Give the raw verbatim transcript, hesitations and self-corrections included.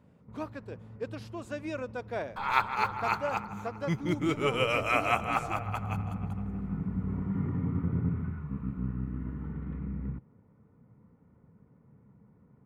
Как это? Это что за вера такая? Когда, когда ты убивал...